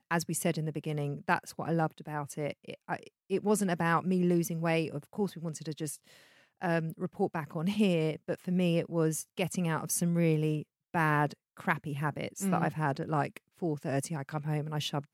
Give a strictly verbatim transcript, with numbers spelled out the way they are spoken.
as we said in the beginning, that's what I loved about it. It, I, it wasn't about me losing weight. Of course, we wanted to just um, report back on here. But for me, it was getting out of some really bad, crappy habits mm. that I've had at like four thirty. I come home and I shove